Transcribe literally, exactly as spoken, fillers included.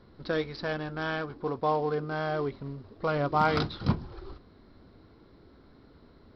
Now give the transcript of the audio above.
We take his hen in there, we put a bowl in there, we can play about.